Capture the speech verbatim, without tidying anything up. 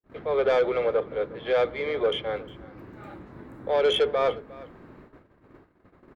اتفاق درگونه مداخلات جوی می باشند. بارش برف